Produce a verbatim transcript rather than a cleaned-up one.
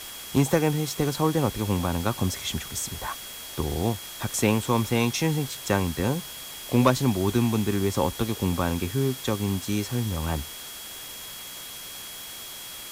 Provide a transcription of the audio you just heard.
인스타그램 해시태그 서울대는 어떻게 공부하는가 검색해주시면 좋겠습니다. 또 학생, 수험생, 취준생, 직장인 등 공부하시는 모든 분들을 위해서 어떻게 공부하는 게 효율적인지 설명한